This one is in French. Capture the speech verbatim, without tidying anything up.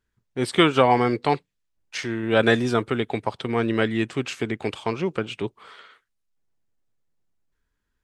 Est-ce que, genre, en même temps, tu analyses un peu les comportements animaliers et tout, et tu fais des comptes rendus ou pas du tout?